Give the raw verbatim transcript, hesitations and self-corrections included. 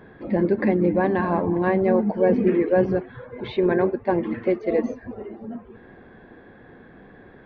batandukanye banahawe umwanya wo kubaza ibibazo, gushima no gutanga ibitekerezo.